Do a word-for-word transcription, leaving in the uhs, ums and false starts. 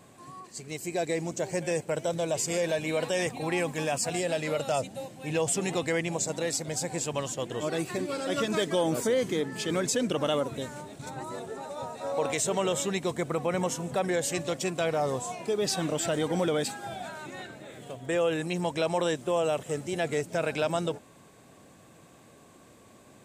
Significa que hay mucha gente despertando en la salida de la libertad y descubrieron que en la salida de la libertad y los únicos que venimos a traer ese mensaje somos nosotros. Ahora hay gente, hay gente con fe que llenó el centro para verte. Porque somos los únicos que proponemos un cambio de ciento ochenta grados. ¿Qué ves en Rosario? ¿Cómo lo ves? Veo el mismo clamor de toda la Argentina que está reclamando